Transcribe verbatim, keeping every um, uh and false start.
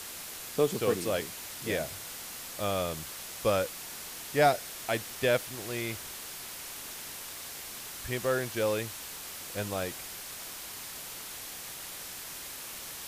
Those are so pretty it's like, easy. yeah. yeah. Um, but, yeah, I definitely, peanut butter and jelly, and, like,